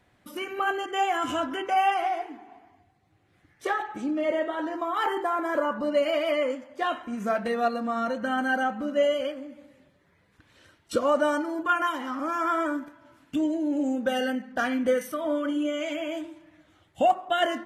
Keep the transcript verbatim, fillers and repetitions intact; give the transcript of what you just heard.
मन दे हक दे चापी मेरे वाल मारदा ना रब वे चापी साडे वाल मारदा ना रब वे चौदह नू बनाया तू वैलेंटाइन डे सोहणीए हो पर